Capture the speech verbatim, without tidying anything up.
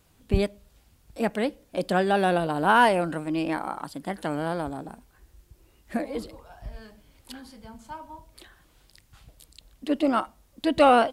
e après, e tra la la la la la, e on revenait à cette heure, tra la la la la. Come si danzava? Tutto no, tutto